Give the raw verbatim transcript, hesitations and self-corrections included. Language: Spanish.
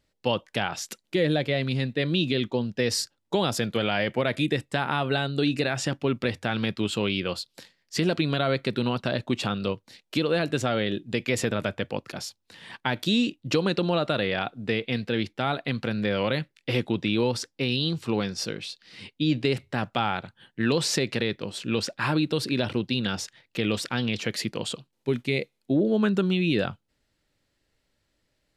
Podcast. ¿Qué es la que hay, mi gente? Miguel Contés, con acento en la E, por aquí te está hablando y gracias por prestarme tus oídos. Si es la primera vez que tú no estás escuchando, quiero dejarte saber de qué se trata este podcast. Aquí yo me tomo la tarea de entrevistar emprendedores, ejecutivos e influencers y destapar los secretos, los hábitos y las rutinas que los han hecho exitosos. Porque hubo un momento en mi vida